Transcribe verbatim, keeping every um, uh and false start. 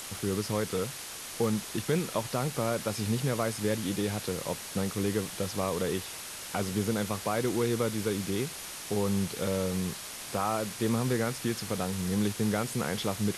dafür bis heute. Und ich bin auch dankbar, dass ich nicht mehr weiß, wer die Idee hatte, ob mein Kollege das war oder ich. Also wir sind einfach beide Urheber dieser Idee und ähm, da, dem haben wir ganz viel zu verdanken, nämlich dem ganzen Einschlafen mit